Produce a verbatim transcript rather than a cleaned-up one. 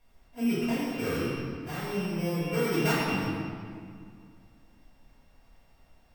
I can't say I am uh, very happy.